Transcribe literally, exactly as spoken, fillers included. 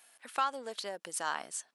Her father lifted up his eyes.